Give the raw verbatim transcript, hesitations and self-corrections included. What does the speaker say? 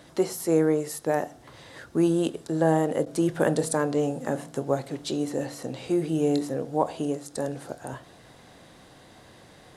This series that we learn a deeper understanding of the work of Jesus and who he is and what he has done for us.